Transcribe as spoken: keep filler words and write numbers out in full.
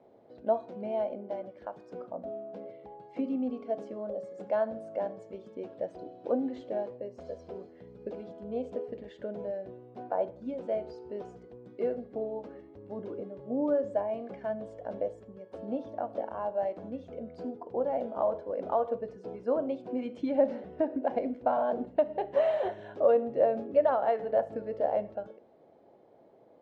noch mehr in deine Kraft zu kommen. Für die Meditation ist es ganz, ganz wichtig, dass du ungestört bist, dass du wirklich die nächste Viertelstunde bei dir selbst bist, irgendwo, wo du in Ruhe sein kannst, am besten jetzt nicht auf der Arbeit, nicht im Zug oder im Auto. Im Auto bitte sowieso nicht meditieren beim Fahren. Und ähm, genau, also dass du bitte einfach